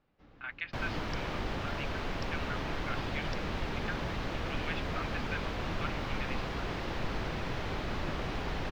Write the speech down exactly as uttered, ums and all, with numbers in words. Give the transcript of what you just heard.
Aquesta espècie botànica té una vocació científica i produeix plantes de laboratori i medicinals.